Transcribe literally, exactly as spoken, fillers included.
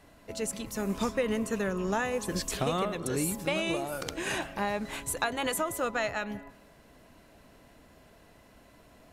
It just keeps on popping into their lives just and taking them to space. Them um, so, and then it's also about um,